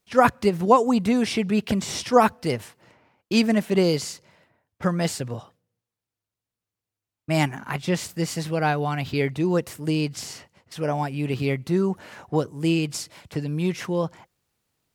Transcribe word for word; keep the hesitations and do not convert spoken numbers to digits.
constructive. What we do should be constructive, even if it is permissible. Man, I just, this is what I want to hear. Do what leads, this is what I want you to hear. Do what leads to the mutual